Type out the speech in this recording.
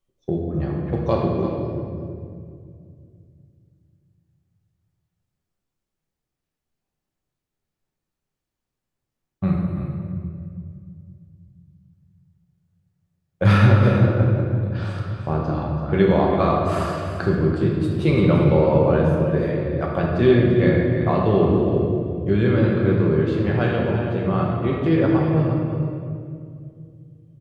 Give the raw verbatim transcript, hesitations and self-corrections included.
고 그냥 효과도 보고. 응, 응. 맞아. 그리고 아까 그 뭐지? 치팅 이런 거 말했을 때 약간 찔린 게 나도 뭐 요즘에는 그래도 열심히 하려고 하지만 일주일에 한 번은?